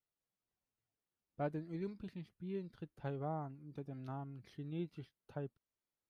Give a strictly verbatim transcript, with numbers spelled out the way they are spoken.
Bei den Olympischen Spielen tritt Taiwan unter dem Namen „Chinesisch Taipeh“